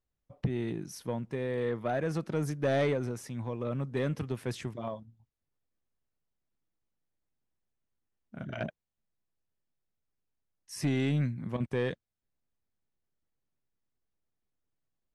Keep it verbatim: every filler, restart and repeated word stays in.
vão ter várias outras ideias assim rolando dentro do festival. É, sim, vão ter.